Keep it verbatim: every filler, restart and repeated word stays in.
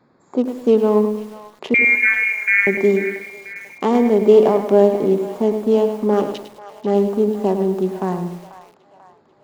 six zero three D, and the date of birth is thirtieth March nineteen seventy-five.